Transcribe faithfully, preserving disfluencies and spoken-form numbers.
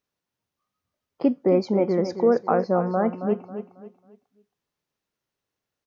Kidd Page Middle School also merged with